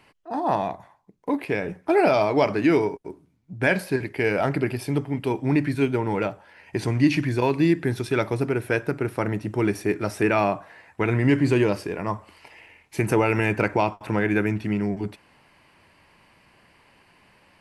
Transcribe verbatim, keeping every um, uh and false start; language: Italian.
Ah, ok. Allora, guarda, io Berserk, anche perché essendo appunto un episodio da un'ora e sono dieci episodi, penso sia la cosa perfetta per farmi tipo le se- la sera, guardarmi il mio episodio la sera, no? Senza guardarmene tre quattro, magari da venti minuti.